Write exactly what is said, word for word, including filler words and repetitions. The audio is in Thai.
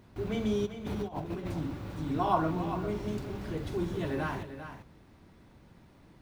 กูไม่มีไม่มีบอกมึงไม่กี่กี่รอบแล้วมึงไม่ไม่เคยช่วยเหี้ยอะไรได้